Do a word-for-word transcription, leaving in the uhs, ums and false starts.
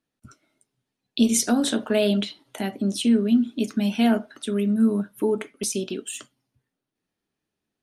It is also claimed that in chewing it may help to remove food residues.